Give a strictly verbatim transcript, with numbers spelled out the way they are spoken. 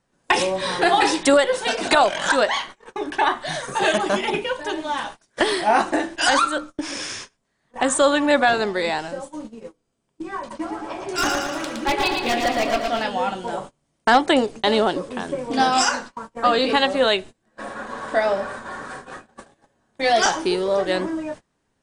Oh, do it. Go. Do it. Oh god. I hiccuped and laughed. I still, I still think they're better than Brianna's. I can't get the hiccups when I want them though. I don't think anyone can. No. Oh, you kind of feel like pro. You're like a few, Logan.